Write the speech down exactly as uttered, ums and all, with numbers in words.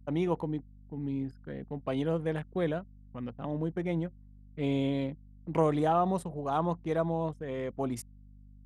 amigos, con mi con mis, eh, compañeros de la escuela, cuando estábamos muy pequeños, eh, roleábamos o jugábamos que éramos, eh, policías